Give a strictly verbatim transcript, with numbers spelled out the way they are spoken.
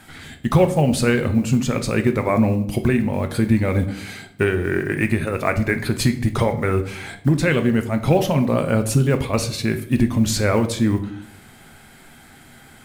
I kort form sagde, at hun synes altså ikke, at der var nogen problemer, og kritikerne øh, ikke havde ret i den kritik, de kom med. Nu taler vi med Frank Korsholm, der er tidligere pressechef i Det Konservative